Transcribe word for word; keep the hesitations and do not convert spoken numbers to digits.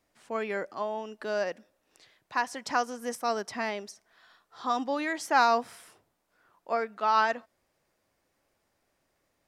for your own good. Pastor tells us this all the times. Humble yourself, or God